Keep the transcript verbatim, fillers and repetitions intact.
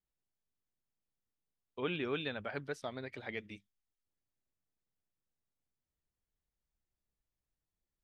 قول لي قول لي، انا بحب اسمع منك الحاجات دي.